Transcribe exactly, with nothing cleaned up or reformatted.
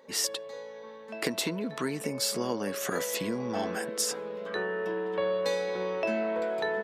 Continue breathing slowly for a few moments.